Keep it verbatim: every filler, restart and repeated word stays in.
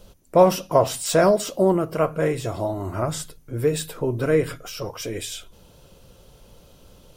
Pas ast sels oan 'e trapeze hongen hast, witst hoe dreech soks is.